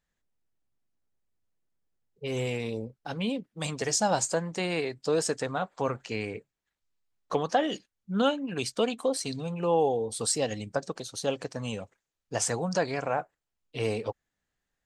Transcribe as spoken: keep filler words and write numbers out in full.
Eh, a mí me interesa bastante todo este tema porque, como tal, no en lo histórico, sino en lo social, el impacto que social que ha tenido. La Segunda Guerra eh,